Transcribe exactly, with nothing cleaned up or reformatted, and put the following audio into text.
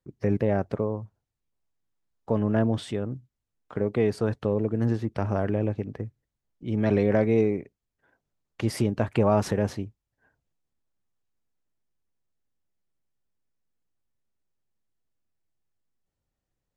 del teatro con una emoción. Creo que eso es todo lo que necesitas darle a la gente. Y me alegra que, que sientas que va a ser así.